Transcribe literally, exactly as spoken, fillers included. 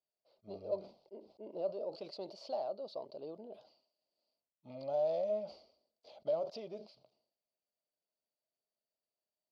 Mm. Och, ni hade också liksom inte släde och sånt, eller gjorde ni det? Nej, men jag har tidigt